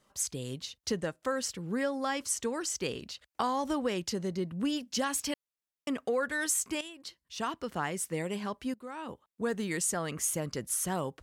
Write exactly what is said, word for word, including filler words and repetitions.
stage to the first real-life store stage, all the way to the did we just hit an order stage. Shopify's there to help you grow. Whether you're selling scented soap